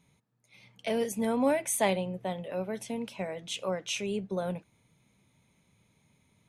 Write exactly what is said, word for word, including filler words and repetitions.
It was no more exciting than an overturned carriage or a tree blown across.